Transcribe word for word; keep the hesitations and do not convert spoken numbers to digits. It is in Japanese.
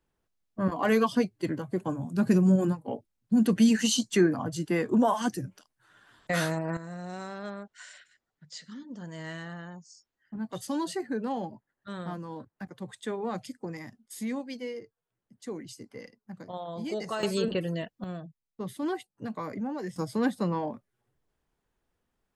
うん、あれが入ってるだけかな。だけどもうなんか、ほんとビーフシチューの味で、うまーってなった。ええ、違うんだね。なんかそのシェフの、うん。あの、なんか特徴は結構ね、強火で調理してて、なんかああ、家でさ、豪快にすん、いけるね。うん。そうその人、なんか今までさ、その人の